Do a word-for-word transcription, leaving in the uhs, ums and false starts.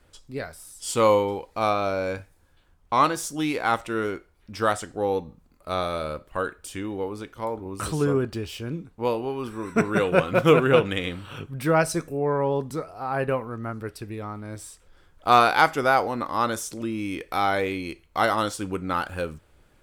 Yes. So, uh, honestly, after Jurassic World uh, Part two, what was it called? What was Clue Edition. Well, what was the real one? The real name? Jurassic World, I don't remember, to be honest. Uh, after that one, honestly, I I honestly would not have